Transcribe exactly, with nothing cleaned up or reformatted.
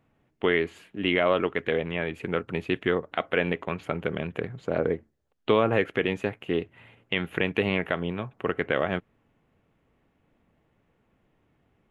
pues ligado a lo que te venía diciendo al principio, aprende constantemente, o sea, de todas las experiencias que enfrentes en el camino, porque te vas a